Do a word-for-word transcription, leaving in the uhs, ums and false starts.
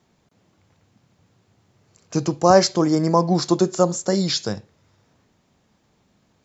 ты тупая что ли я не могу что ты там стоишь то